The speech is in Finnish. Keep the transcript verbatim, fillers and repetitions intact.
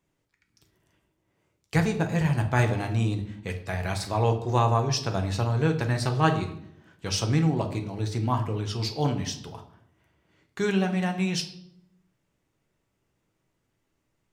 Kävipä eräänä päivänä niin, että eräs valokuvaava ystäväni sanoi löytäneensä lajin, jossa minullakin olisi mahdollisuus onnistua. Kyllä minä niin